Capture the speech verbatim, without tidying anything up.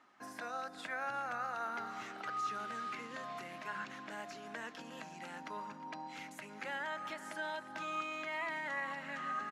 어쩌면 그때가 마지막이라고 생각했었기에